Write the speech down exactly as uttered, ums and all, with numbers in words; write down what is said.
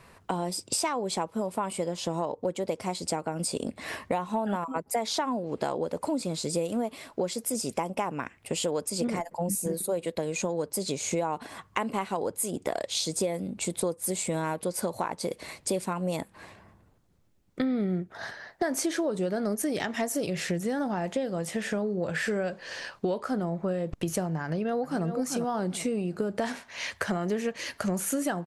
呃，下午小朋友放学的时候，我就得开始教钢琴。然后呢，在上午的我的空闲时间，因为我是自己单干嘛，就是我自己开的公司，嗯、所以就等于说我自己需要安排好我自己的时间去做咨询啊、做策划这这方面。嗯，那其实我觉得能自己安排自己时间的话，这个其实我是我可能会比较难的，因为我可能更希望去一个单，可能就是可能思想